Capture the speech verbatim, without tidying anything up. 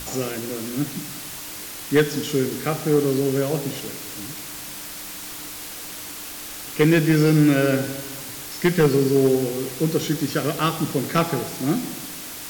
sein dann. Ne? Jetzt einen schönen Kaffee oder so wäre auch nicht schlecht. Ne? Kennt ihr diesen, äh, es gibt ja so, so unterschiedliche Arten von Kaffees. Ne?